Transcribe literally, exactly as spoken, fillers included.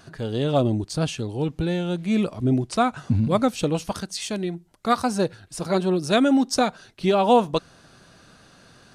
הקריירה הממוצע של רולפלייר רגיל, הממוצע הוא אגב שלוש וחצי שנים. ככה זה, שחקן שלו, זה הממוצע, כי הרוב...